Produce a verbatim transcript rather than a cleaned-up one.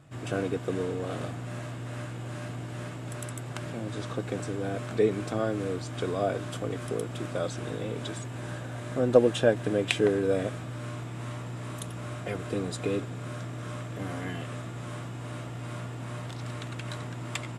I'm trying to get the little, uh, I'll just click into that. Date and time is July twenty-fourth, two thousand eight. Just want to double check to make sure that everything is good. Alright.